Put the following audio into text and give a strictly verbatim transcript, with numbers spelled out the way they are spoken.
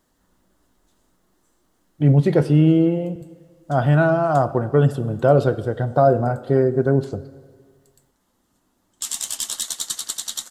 Y música así ajena a, por ejemplo, el instrumental, o sea, que sea cantada, además, ¿qué, qué te gusta?